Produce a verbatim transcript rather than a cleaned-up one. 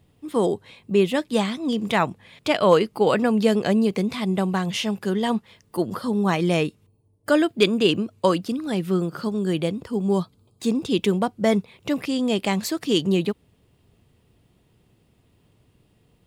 vụ bị rớt giá nghiêm trọng. Trái ổi của nông dân ở nhiều tỉnh thành đồng bằng sông Cửu Long cũng không ngoại lệ. Có lúc đỉnh điểm, ổi chín ngoài vườn không người đến thu mua. Chính thị trường bấp bênh trong khi ngày càng xuất hiện nhiều dấu